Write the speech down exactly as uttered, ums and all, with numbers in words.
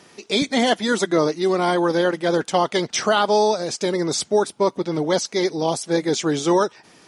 Eight and a half years ago that you and I were there together talking travel, uh, standing in the sports book within the Westgate Las Vegas Resort.